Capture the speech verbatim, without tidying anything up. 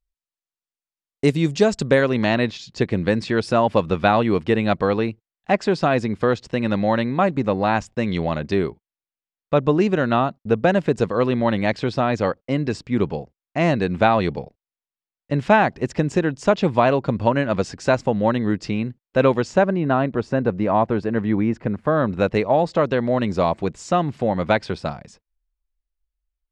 If you've just barely managed to convince yourself of the value of getting up early, exercising first thing in the morning might be the last thing you want to do. But believe it or not, the benefits of early morning exercise are indisputable and invaluable. In fact, it's considered such a vital component of a successful morning routine that over seventy-nine percent of the author's interviewees confirmed that they all start their mornings off with some form of exercise.